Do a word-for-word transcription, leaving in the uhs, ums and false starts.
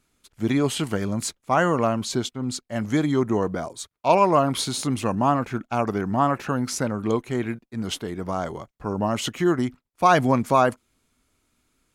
video surveillance, fire alarm systems, and video doorbells. All alarm systems are monitored out of their monitoring center located in the state of Iowa. Per Mars Security, five one five